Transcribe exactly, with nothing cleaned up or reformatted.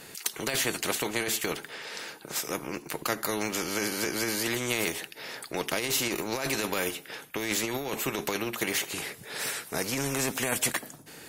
Дальше этот росток не растет, как он зеленеет. Вот. А если влаги добавить, то из него отсюда пойдут корешки. Один экземплярчик.